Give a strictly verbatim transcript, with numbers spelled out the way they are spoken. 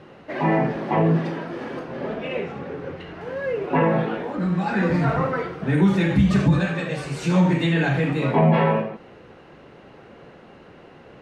No mames. Me gusta el pinche poder de decisión que tiene la gente.